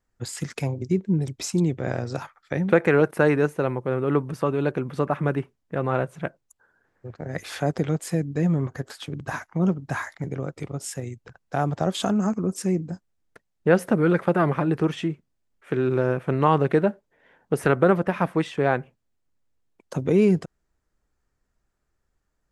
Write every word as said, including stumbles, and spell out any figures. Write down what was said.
بس اللي كان جديد ان البسين يبقى زحمة، فاهم؟ فاكر الواد سيد يا اسطى لما كنا بنقول له البساط يقول لك البساط احمدي؟ يا نهار ازرق. افيهات الواد سيد دايما ما كانتش بتضحكني ولا بتضحكني دلوقتي. الواد سيد ده ده ما تعرفش عنه حاجة الواد سيد ده؟ يا اسطى بيقول لك فتح محل ترشي في ال... في النهضه كده، بس ربنا فاتحها في وشه يعني. طب ايه؟